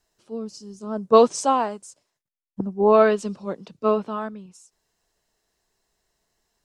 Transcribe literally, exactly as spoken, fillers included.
forces on both sides, and the war is important to both armies.